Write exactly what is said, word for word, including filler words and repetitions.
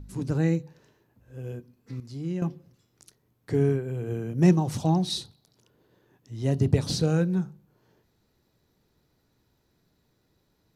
voudrait euh, dire que euh, même en France, il y a des personnes